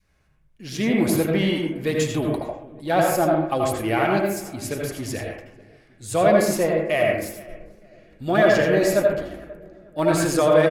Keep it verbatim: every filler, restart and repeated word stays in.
Živim u Srbiji već dugo. Ja sam Austrijanac i srpski zet. Zovem se Ernst. Moja žena je Srpkinja. Ona se zove